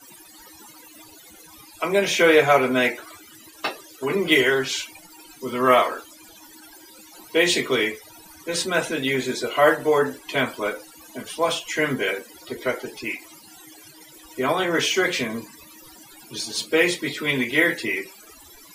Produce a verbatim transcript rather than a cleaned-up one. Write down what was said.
I'm going to show you how to make wooden gears with a router. Basically, this method uses a hardboard template and flush trim bit to cut the teeth. The only restriction is the space between the gear teeth